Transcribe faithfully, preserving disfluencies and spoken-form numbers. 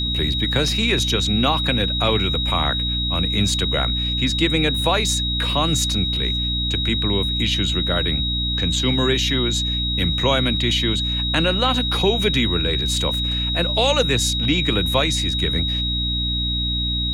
please, because he is just knocking it out of the park on Instagram. He's giving advice constantly to people who have issues regarding consumer issues, employment issues, and a lot of COVID-y related stuff. And all of this legal advice he's giving